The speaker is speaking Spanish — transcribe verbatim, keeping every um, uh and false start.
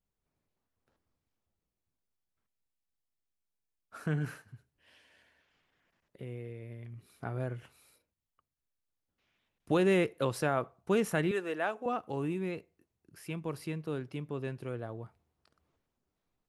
Eh, a ver, puede, o sea, ¿puede salir del agua o vive cien por ciento del tiempo dentro del agua?